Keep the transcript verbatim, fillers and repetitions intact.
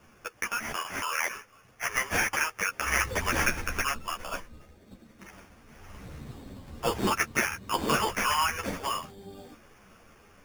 Oh, look at that. A little drawing of slow.